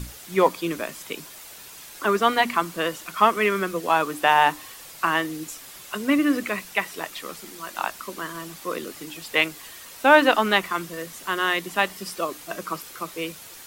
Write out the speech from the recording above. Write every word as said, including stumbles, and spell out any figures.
York University. I was on their campus. I can't really remember why I was there. And maybe there was a guest lecture or something like that. It caught my eye and I thought it looked interesting. So I was on their campus and I decided to stop at a Costa Coffee